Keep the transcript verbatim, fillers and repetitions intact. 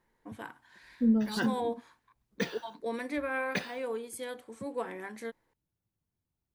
法。然后我我们这边还有一些图书馆员之